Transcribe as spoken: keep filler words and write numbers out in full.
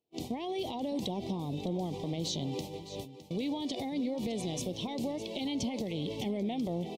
Crowley Auto dot com for more information. We want to earn your business with hard work and integrity. And remember,